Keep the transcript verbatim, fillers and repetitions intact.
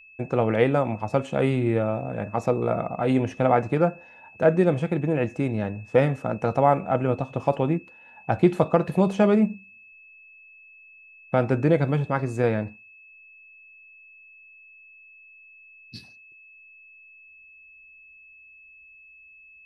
انت لو العيله ما حصلش اي يعني حصل اي مشكله بعد كده هتؤدي الى مشاكل بين العيلتين يعني، فاهم؟ فانت طبعا قبل ما تاخد الخطوه دي اكيد فكرت في نقطه شبه دي. فانت الدنيا كانت ماشيه معاك ازاي يعني؟